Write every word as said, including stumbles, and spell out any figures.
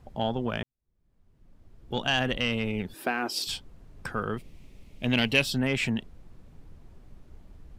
all the way. We'll add a fast curve, and then our destination